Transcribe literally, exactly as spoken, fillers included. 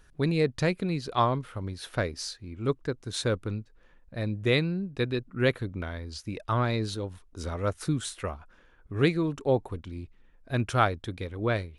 When he had taken his arm from his face, he looked at the serpent, and then did it recognize the eyes of Zarathustra, wriggled awkwardly, and tried to get away.